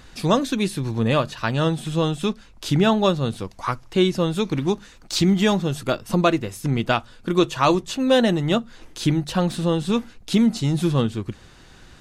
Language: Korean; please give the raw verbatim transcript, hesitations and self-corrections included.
중앙 수비수 부분에요. 장현수 선수, 김영권 선수, 곽태희 선수 그리고 김주영 선수가 선발이 됐습니다. 그리고 좌우 측면에는요. 김창수 선수, 김진수 선수